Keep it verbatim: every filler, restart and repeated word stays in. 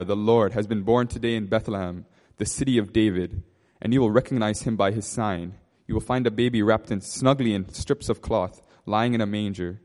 the Lord has been born today in Bethlehem, the city of David, and you will recognize him by his sign. You will find a baby wrapped in snugly in strips of cloth, lying in a manger."